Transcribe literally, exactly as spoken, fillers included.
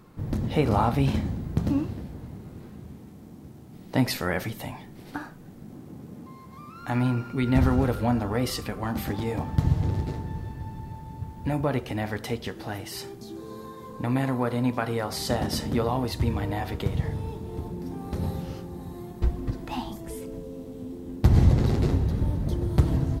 Hey, Lavi. Hmm? Thanks for everything. Uh. I mean, we never would have won the race if it weren't for you. Nobody can ever take your place. No matter what anybody else says, you'll always be my navigator.